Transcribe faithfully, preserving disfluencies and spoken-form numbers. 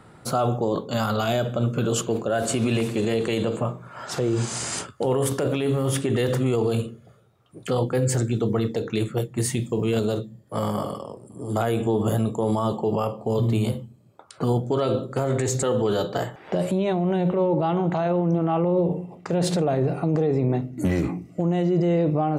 साहब को यहाँ लाए अपन, फिर उसको कराची भी लेके गए कई दफ़ा। सही। और उस तकलीफ़ में उसकी डेथ भी हो गई। तो कैंसर की तो बड़ी तकलीफ़ है, किसी को भी अगर भाई को, बहन को, माँ को, बाप को होती है तो पूरा घर डिस्टर्ब हो जाता है। तो ईअं हुन हिकिड़ो गानो ठाहियो, उनजो नालो क्रिस्टलाइज़ अंग्रेज़ी में। उन जी जे पाण